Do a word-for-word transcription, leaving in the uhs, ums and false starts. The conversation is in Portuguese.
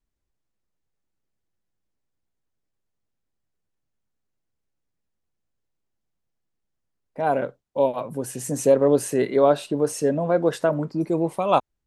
Cara, ó, vou ser sincero pra você, eu acho que você não vai gostar muito do que eu vou falar.